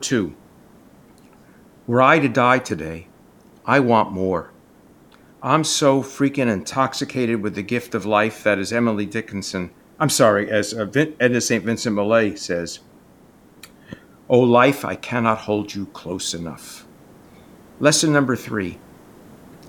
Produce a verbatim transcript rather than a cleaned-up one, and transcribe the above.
Two, were I to die today, I want more. I'm so freaking intoxicated with the gift of life that, as Emily Dickinson, I'm sorry, as Edna Saint Vincent Millay says, "Oh, life, I cannot hold you close enough." Lesson number three,